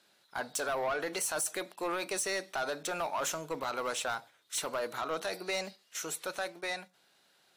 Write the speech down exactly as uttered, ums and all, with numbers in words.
আর যারা already subscribe করে রেখেছে তাদের জন্য অসংখ্য ভালোবাসা। সবাই ভালো থাকবেন, সুস্থ থাকবেন।